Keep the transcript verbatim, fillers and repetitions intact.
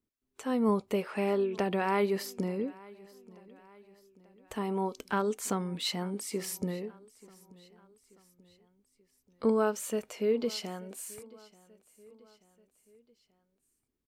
Ta emot dig själv där du är just nu. Ta emot allt som känns just nu. Oavsett hur det känns.